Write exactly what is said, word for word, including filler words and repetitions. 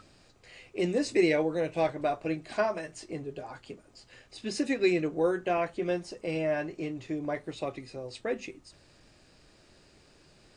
In this video, we're going to talk about putting comments into documents, specifically into Word documents and into Microsoft Excel spreadsheets.